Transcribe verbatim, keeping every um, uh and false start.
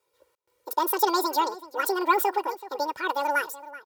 It's been such an amazing journey, watching them grow so quickly and being a part of their little lives.